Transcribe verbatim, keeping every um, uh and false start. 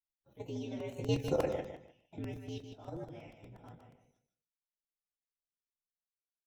of the University of Georgia and received all the merit and honors.